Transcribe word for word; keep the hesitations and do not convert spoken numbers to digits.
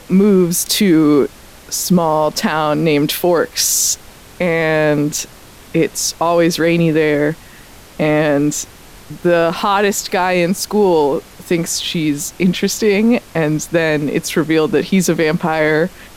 moves to a small town named Forks, and it's always rainy there, and the hottest guy in school thinks she's interesting, and then it's revealed that he's a vampire,